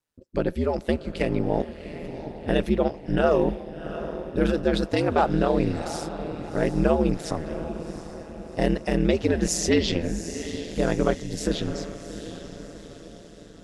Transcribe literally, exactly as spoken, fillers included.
But if you don't think you can, you won't. And if you don't know, there's a, there's a thing about knowing this, right? Knowing something. And, and making a decision. Again, I go back to decisions.